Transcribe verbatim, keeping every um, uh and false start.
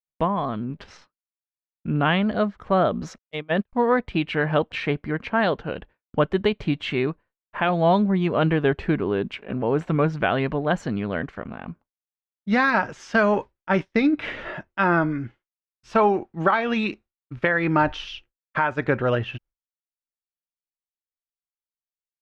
Bonds. Nine of Clubs. A mentor or teacher helped shape your childhood. What did they teach you? How long were you under their tutelage? And what was the most valuable lesson you learned from them? Yeah, so I think, um, so Riley very much has a good relationship